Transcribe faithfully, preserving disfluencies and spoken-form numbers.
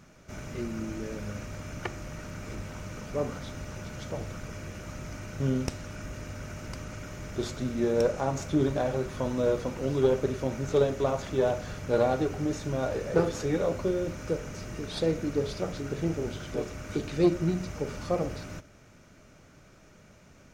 in, uh, in programma's, gestalte. Hmm. Dus die uh, aansturing eigenlijk van, uh, van onderwerpen, die vond niet alleen plaats via de radiocommissie, maar evenzeer ook... Uh, dat zei ik u daar straks in het begin van ons gesprek. Ik weet niet of Garmt